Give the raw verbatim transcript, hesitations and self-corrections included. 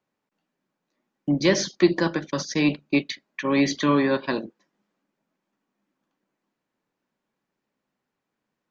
Just pick up a first aid kit to restore your health.